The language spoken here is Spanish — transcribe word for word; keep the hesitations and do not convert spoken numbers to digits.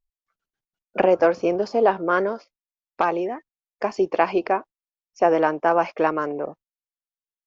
retorciéndose las manos, pálida, casi trágica, se adelantaba exclamando: